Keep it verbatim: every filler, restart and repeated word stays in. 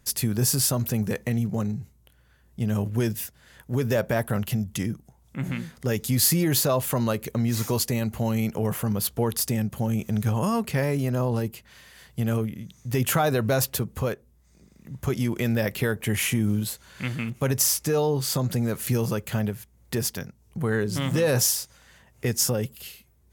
too. This is something that anyone, you know, with with that background can do. Mm-hmm. Like you see yourself from like a musical standpoint or from a sports standpoint and go, oh, okay, you know, like, you know, they try their best to put put you in that character's shoes, mm-hmm. but it's still something that feels like kind of distant. Whereas mm-hmm. this, it's like